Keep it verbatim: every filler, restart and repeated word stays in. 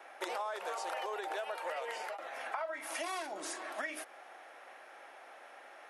behind this, including Democrats. I refuse. Refuse.